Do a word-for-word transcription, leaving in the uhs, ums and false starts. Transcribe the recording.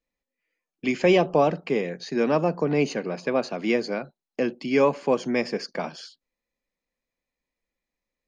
Li feia por que, si donava a conèixer la seva saviesa, el tió fos més escàs.